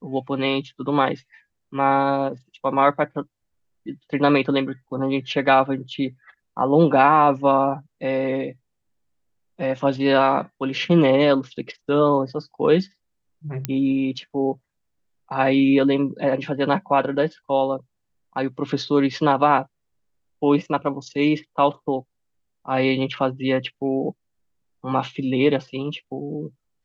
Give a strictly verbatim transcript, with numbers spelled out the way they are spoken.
o oponente e tudo mais. Mas, tipo, a maior parte do treinamento, eu lembro que quando a gente chegava, a gente alongava, é, é, fazia polichinelo, flexão, essas coisas. Uhum. E, tipo, aí eu lembro, é, a gente fazia na quadra da escola. Aí o professor ensinava, ah, vou ensinar pra vocês tal soco. Aí a gente fazia, tipo, uma fileira, assim, tipo,